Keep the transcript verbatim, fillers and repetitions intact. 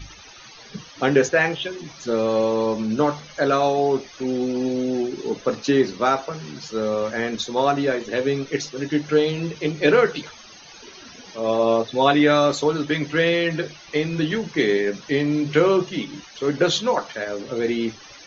under sanctions, uh, not allowed to purchase weapons, uh, and Somalia is having its military trained in Eritrea. Uh, Somalia soldiers being trained in the U K, in Turkey, so it does not have a very